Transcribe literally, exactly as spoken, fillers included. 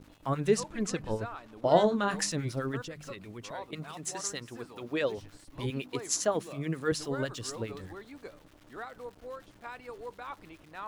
On this principle, all maxims are rejected which are inconsistent with the will being itself universal legislator. Your outdoor porch, patio, or balcony can now